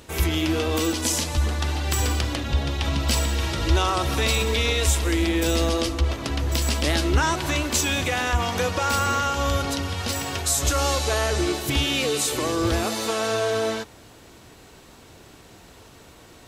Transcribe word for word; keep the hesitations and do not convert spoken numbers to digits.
Fields, nothing is real, and nothing to gang about. Strawberry fields forever.